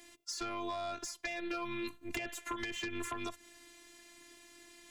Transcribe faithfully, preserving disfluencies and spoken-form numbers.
So, uh, Spandom gets permission from the